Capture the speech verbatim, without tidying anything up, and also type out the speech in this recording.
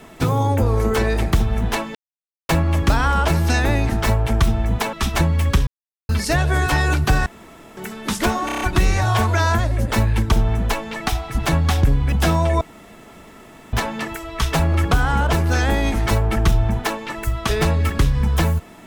Don't worry about a thing, 'cause every little thing is gonna be alright. But don't worry about a thing, yeah.